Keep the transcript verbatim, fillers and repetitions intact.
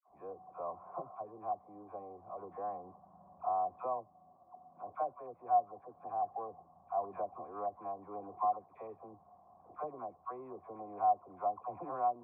good. So I didn't have to use any other bearings. Uh, so especially if you have the six and a half worth, I would definitely recommend doing this modification. It's pretty much free, assuming you have some junk hanging around